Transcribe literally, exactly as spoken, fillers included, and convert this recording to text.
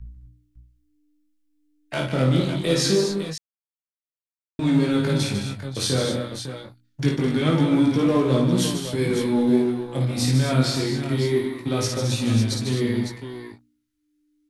Ah, para mí eso es muy buena canción. O sea, de pronto en algún momento lo hablamos, pero a mí se me hace que las canciones que